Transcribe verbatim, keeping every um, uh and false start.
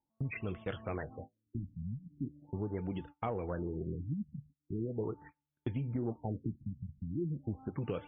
личном Херсонесе. Сегодня будет Алла Валерьевна, Видео Института